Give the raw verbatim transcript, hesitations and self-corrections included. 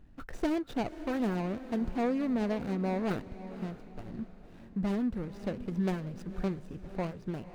Roxanne chat for an hour and tell your mother I'm all right, answered Ben, bound to assert his manly supremacy before his mate.